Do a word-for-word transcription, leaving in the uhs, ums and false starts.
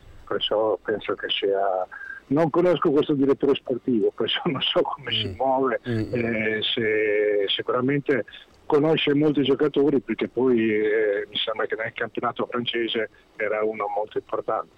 perciò penso che sia... Non conosco questo direttore sportivo, perciò non so come mm. si muove, mm. eh, se, sicuramente conosce molti giocatori, perché poi eh, mi sembra che nel campionato francese era uno molto importante.